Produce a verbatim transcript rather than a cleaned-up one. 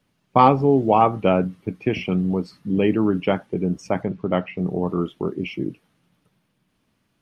Faisal Wavdud petition was later rejected and second production orders were issued.